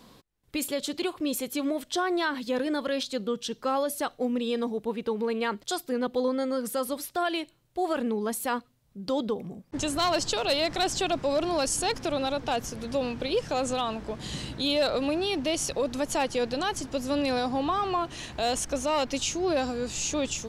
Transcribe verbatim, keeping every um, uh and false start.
Після чотирьох місяців мовчання Ярина врешті дочекалася омріяного повідомлення. Частина полонених з Азовсталі повернулася додому. Дізналась вчора, я якраз вчора повернулася з сектору на ротацію, додому приїхала зранку. І мені десь о двадцятій одинадцять подзвонила його мама, сказала, ти чуєш? Я говорю, що чую?